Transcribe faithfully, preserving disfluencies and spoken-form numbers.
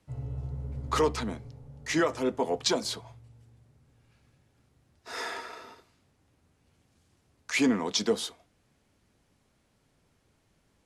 그렇다면 귀와 다를 바가 없지 않소? 귀는 어찌 되었소?